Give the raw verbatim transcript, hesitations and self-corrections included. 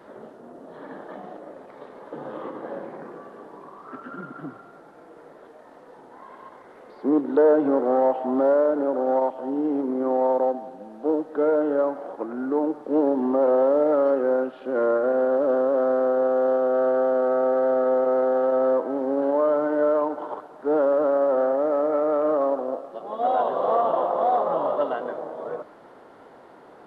بسم الله الرحمن الرحيم وربك يخلق ما يشاء ويختار